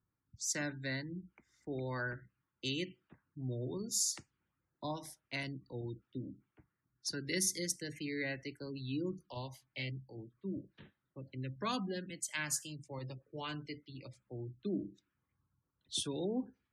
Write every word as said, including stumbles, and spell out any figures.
seven four eight moles of N O two. So this is the theoretical yield of N O two. But in the problem, it's asking for the quantity of O two. So